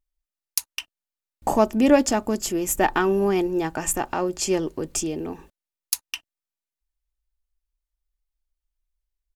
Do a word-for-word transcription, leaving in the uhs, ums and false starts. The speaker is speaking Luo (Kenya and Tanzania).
Koth biro chako chwe saa ang'wen nyaka saa auchiel otieno.